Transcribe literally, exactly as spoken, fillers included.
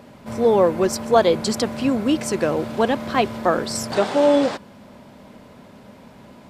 Floor was flooded just a few weeks ago when a pipe burst. The whole